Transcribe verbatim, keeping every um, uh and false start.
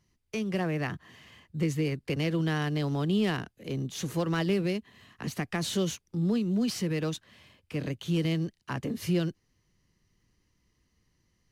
en gravedad, desde tener una neumonía en su forma leve hasta casos muy, muy severos que requieren atención